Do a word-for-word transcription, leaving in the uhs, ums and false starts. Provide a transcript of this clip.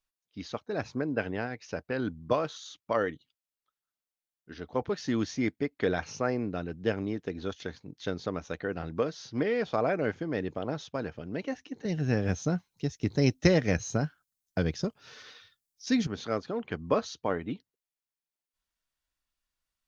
qui sortait la semaine dernière qui s'appelle Boss Party. Je crois pas que c'est aussi épique que la scène dans le dernier Texas Chain- Chainsaw Massacre dans le boss, mais ça a l'air d'un film indépendant super le fun. Mais qu'est-ce qui est intéressant? Qu'est-ce qui est intéressant avec ça? C'est que je me suis rendu compte que Boss Party,